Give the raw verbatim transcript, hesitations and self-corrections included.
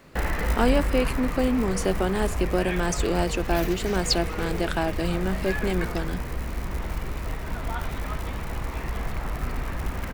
آیا فکر می‌کنید منصفانه است که بار مسئولیت رو بر دوش مصرف کننده قرار دهیم؟ من فکر نمی‌کنم.